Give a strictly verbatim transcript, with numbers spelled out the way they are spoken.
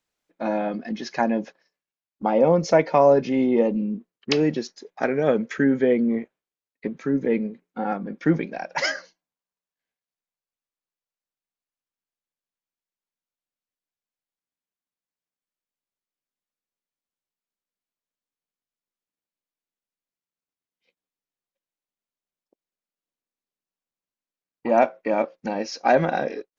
um, and just kind of my own psychology and really just, I don't know, improving, improving, um, improving that. Yeah, yeah, nice. I'm uh,